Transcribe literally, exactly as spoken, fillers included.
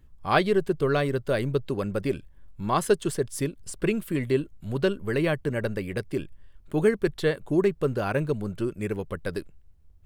ஆயிரத்து தொள்ளாயிரத்து ஐம்பத்து ஒன்பதில் மாசசூசெட்ஸில் ஸ்பிரிங்ஃபீல்டில் முதல் விளையாட்டு நடந்த இடத்தில் புகழ்பெற்ற கூடைப்பந்து அரங்கம் ஒன்று நிறுவப்பட்டது.